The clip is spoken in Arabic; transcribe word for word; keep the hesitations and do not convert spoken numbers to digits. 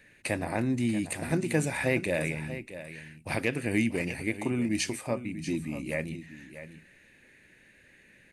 كان عندي كان عندي كذا حاجة يعني، وحاجات غريبة يعني، حاجات كل اللي بيشوفها بي بي بي يعني